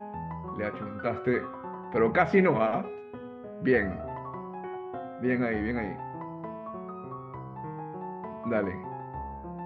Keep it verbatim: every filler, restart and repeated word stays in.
Le achuntaste, pero casi no, ¿ah? Bien. Bien ahí, bien ahí. Dale.